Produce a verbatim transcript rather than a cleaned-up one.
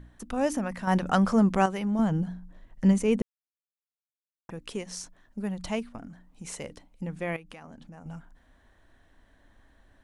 Suppose I'm a kind of uncle and brother in one, and is either to a kiss, I'm going to take one, he said, in a very gallant manner.